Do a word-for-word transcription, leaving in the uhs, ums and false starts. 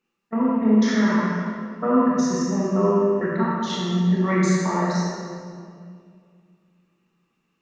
On-air track focuses on both production and race cars.